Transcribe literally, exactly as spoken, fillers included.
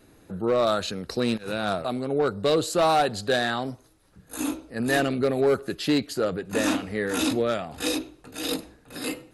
brush and clean it out. I'm going to work both sides down, and then I'm going to work the cheeks of it down here as well.